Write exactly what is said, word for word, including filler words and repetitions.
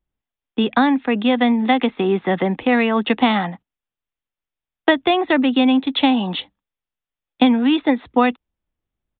The Unforgiven Legacies of Imperial Japan. But things are beginning to change. In recent sports